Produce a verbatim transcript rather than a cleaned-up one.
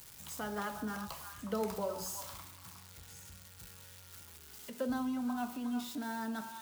sa lahat na dough balls. Ito na yung mga finish na